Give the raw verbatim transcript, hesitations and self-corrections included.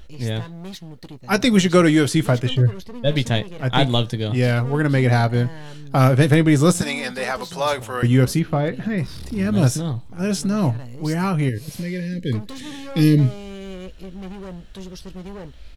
Yeah. I think we should go to a U F C fight this year. That'd be tight. I think, I'd love to go. Yeah, we're gonna make it happen. Uh, if, if anybody's listening and they have a plug for a U F C fight, hey, D M us. Let us know. We're out here. Let's make it happen. Um,